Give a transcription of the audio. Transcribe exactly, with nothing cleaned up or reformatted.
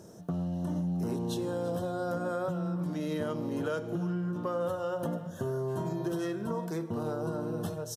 Échame a mí la culpa de lo que pasa.